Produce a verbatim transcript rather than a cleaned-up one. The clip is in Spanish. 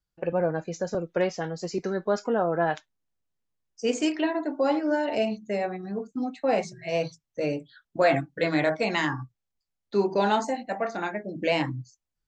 preparar una fiesta sorpresa. No sé si tú me puedes colaborar. Sí, sí, claro, te puedo ayudar. Este, a mí me gusta mucho eso. Este, bueno, primero que nada, tú conoces a esta persona que cumple años.